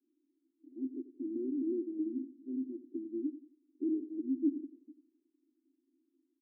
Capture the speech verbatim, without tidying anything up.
remportant même le rallye Van Raskenburg et le rallye de Ypres.